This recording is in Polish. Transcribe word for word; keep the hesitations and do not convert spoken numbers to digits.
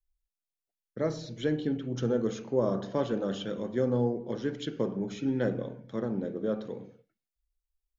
Wraz z brzękiem tłuczonego szkła twarze nasze owionął ożywczy podmuch silnego, porannego wiatru.